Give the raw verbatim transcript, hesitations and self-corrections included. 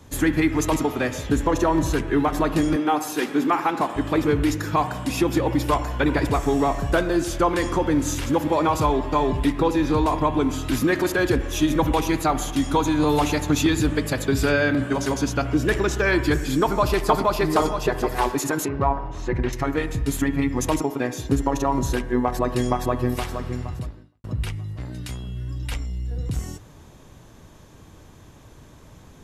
Three people responsible for this. There's Boris Johnson, who acts like him in Nazi. There's Matt Hancock, who plays with his cock. He shoves it up his frock, then he'll get his Blackpool rock. Then there's Dominic Cummings, he's nothing but an arsehole. He causes a lot of problems. There's Nicola Sturgeon, she's nothing but shit house. She causes a lot of shit, but she is a big tit. There's, um, who else is her sister? There's Nicola Sturgeon, she's nothing but shit, nothing but shit house. Check it out, this is M C Rock, sick of this COVID. There's three people responsible for this. There's Boris Johnson, who acts like him, acts like him, acts like him, acts like him.